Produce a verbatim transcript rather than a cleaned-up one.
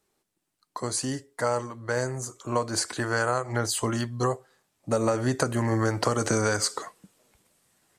Così Carl Benz lo descriverà nel suo libro "Dalla vita di un inventore tedesco".